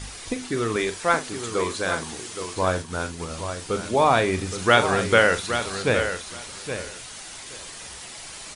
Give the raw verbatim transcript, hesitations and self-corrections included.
particularly attracted to those animals, replied Manuel. But why, it is rather embarrassing to say.